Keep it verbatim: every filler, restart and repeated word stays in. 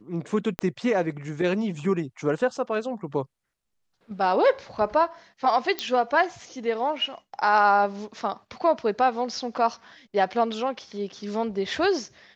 une photo de tes pieds avec du vernis violet. Tu vas le faire ça par exemple ou pas? Bah ouais, pourquoi pas? Enfin, en fait, je vois pas ce qui dérange à... Enfin, pourquoi on pourrait pas vendre son corps? Il y a plein de gens qui, qui vendent des choses.